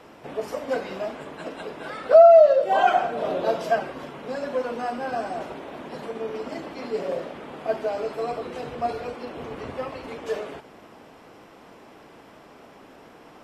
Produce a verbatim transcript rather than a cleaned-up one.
我送给你了。अच्छा मैंने बोला ना ना इसको नॉमिनेट के लिए है। अच्छा अल्लाह ताला बख्शे तुम्हारी गलती तुम जितना भी दिखते हो